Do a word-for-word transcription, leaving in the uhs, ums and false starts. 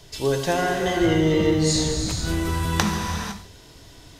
What time it is?